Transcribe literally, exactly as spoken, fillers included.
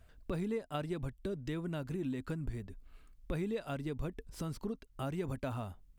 पहिले आर्यभट्ट देवनागरी लेखनभेद पहिले आर्यभट संस्कृत आर्यभटः